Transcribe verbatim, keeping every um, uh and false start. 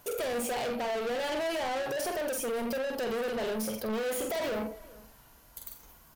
Asistencia, el pabellón albergaba otros acontecimientos notorios del baloncesto universitario.